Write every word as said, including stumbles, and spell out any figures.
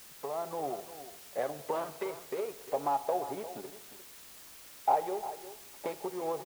plano, era um plano perfeito para matar o Hitler. Aí eu fiquei curioso,